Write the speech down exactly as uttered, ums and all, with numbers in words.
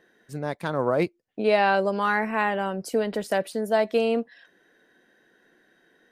Isn't that kind of right? Yeah, Lamar had um two interceptions that game.